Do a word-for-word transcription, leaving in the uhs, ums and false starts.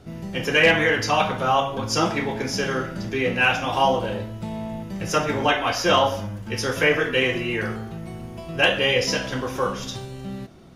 And today I'm here to talk about what some people consider to be a national holiday. And some people like myself, it's their favorite day of the year. That day is September first.